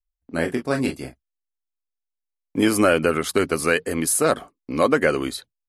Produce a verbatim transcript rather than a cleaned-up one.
на этой планете. Не знаю даже, что это за эмиссар, но догадываюсь.